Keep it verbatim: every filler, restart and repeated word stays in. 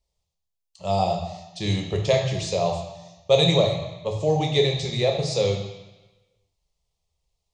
uh, to protect yourself. But anyway, before we get into the episode,